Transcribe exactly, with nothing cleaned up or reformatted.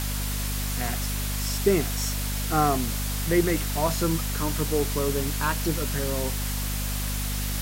at Stance. Um, they make awesome, comfortable clothing, active apparel.